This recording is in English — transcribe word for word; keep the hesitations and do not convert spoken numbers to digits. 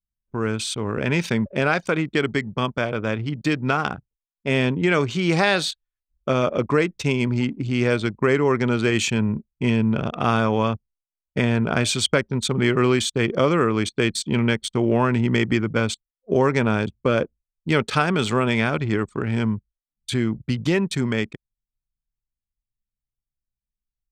Chris or anything. And I thought he'd get a big bump out of that. He did not. And, you know, he has uh, a great team. He he has a great organization in uh, Iowa. And I suspect in some of the early state, other early states, you know, next to Warren, he may be the best organized. But, you know, time is running out here for him to begin to make